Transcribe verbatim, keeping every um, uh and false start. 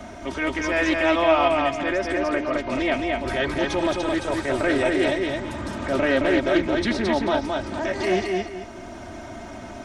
No creo que se ha dedicado a menesteres que no le correspondían, porque hay mucho más chorizo que el rey aquí, ¿eh? Que el rey emérito, hay muchísimo más.